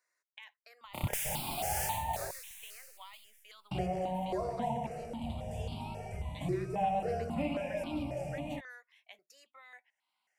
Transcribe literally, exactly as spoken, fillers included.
in my heart, understand why you feel the way that you feel, why you believe what you believe, and that's what makes the conversation richer and deeper